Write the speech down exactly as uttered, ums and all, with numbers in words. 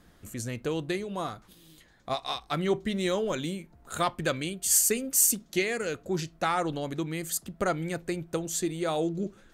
Fiz, né? Então eu dei uma... A, a, a minha opinião ali, rapidamente, sem sequer cogitar o nome do Memphis, que pra mim até então seria algo